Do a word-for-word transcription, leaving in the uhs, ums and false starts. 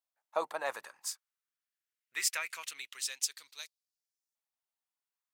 Hope and evidence. This dichotomy presents a complex